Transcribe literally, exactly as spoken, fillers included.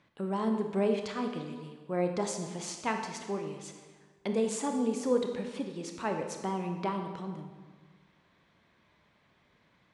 Around the brave tiger lily were a dozen of her stoutest warriors, and they suddenly saw the perfidious pirates bearing down upon them.